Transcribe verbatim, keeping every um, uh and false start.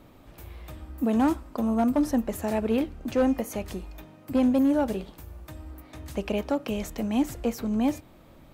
Bueno, como vamos a empezar abril, yo empecé aquí. Bienvenido a abril. Decreto que este mes es un mes